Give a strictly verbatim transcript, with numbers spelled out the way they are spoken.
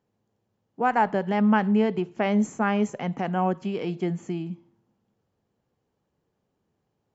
what are the landmarks near Defence Science and Technology Agency?